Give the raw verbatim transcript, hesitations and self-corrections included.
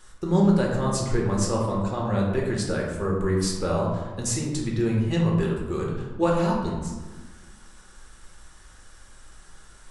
The moment I concentrate myself on Comrade Bickerstaff for a brief spell, and seem to be doing him a bit of good, what happens?